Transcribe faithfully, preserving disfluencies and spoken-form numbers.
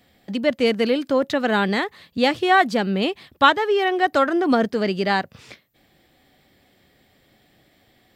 அதிபர் தேர்தலில் தோற்றவரான யஹ்யா ஜம்மே பதவியிறங்க தொடர்ந்து மறுத்து வருகிறார்.